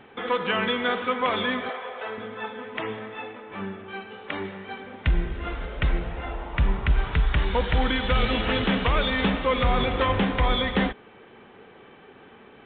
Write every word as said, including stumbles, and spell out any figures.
तो जानी ना संभाली ओ पूरी दारू पीती बाली तो लाल टॉप वाली